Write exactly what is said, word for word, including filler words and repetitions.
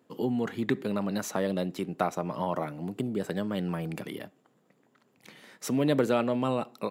umur hidup yang namanya sayang dan cinta sama orang, mungkin biasanya main-main kali ya. Semuanya berjalan normal